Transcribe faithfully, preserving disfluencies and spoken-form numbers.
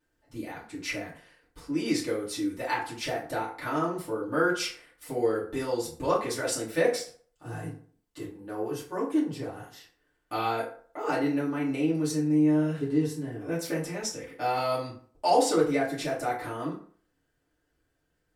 The After Chat. Please go to the after chat dot com for merch for Bill's book. Is Wrestling Fixed? I didn't know it was broken, Josh. Uh, oh, I didn't know my name was in the... Uh, it is now. That's fantastic. Um, also at the after chat dot com,